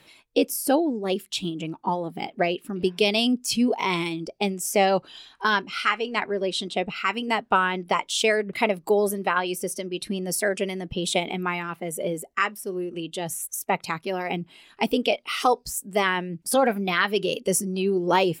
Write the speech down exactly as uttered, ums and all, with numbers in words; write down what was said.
It's so life-changing, all of it, right? From beginning to end. And so um, having that relationship, having that bond, that shared kind of goals and value system between the surgeon and the patient in my office is absolutely just spectacular. And I think it helps them sort of navigate this new life